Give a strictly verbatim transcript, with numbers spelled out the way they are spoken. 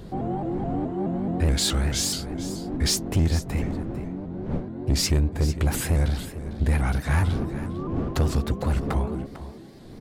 Eso es. Estírate y siente el placer de alargar todo tu cuerpo.